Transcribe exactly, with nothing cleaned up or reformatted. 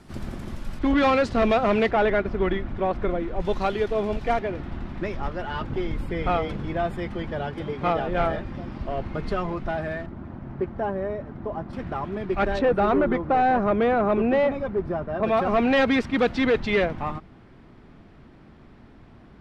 To be honest हम हमने काले कांटे से घोड़ी क्रॉस करवाई, अब वो खाली है तो अब हम क्या करें? नहीं, अगर आपके इससे हाँ। हीरा से कोई करा के लेके हाँ, जाता है और बच्चा होता है, बिकता है तो अच्छे दाम में बिकता अच्छे है अच्छे दाम में बिकता है हमें हमने तो बिक जाता है हम, हमने अभी इसकी बच्ची बेची है हाँ।